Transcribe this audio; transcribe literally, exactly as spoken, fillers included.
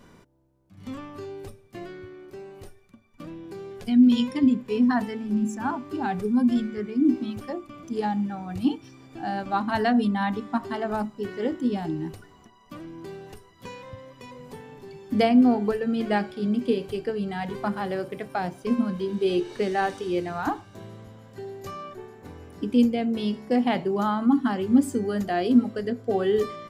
දැන් මේක ලිපේ හදන නිසා අපි අඩුම ගින්දරෙන් මේක තියන්න ඕනේ. වහලා විනාඩි පහළොවක් විතර තියන්න. දැන් ඕගොල්ලෝ මේ දකින්නේ කේක් එක විනාඩි පහළොවකට පස්සේ හොඳින් බේක් වෙලා තියෙනවා. ඉතින් දැන් මේක හැදුවාම හරිම සුවඳයි. මොකද පොල්